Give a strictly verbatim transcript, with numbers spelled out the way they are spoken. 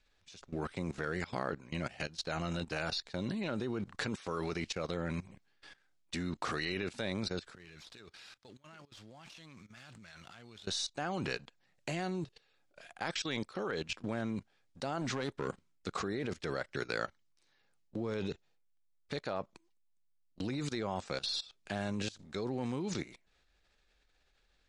just working very hard, you know, heads down on the desk, and, you know, they would confer with each other and do creative things as creatives do. But when I was watching Mad Men, I was astounded and actually encouraged when Don Draper, the creative director there, would pick up, leave the office, and just go to a movie.